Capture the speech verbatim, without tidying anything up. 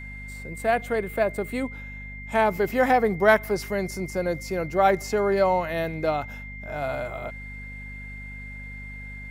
And saturated fat, so if you have, if you're having breakfast, for instance, and it's, you know, dried cereal and uh, uh,